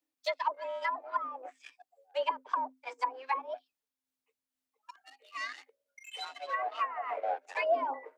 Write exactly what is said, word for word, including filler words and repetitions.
Just open those legs. We got pulses. Are you ready? Yeah. For you.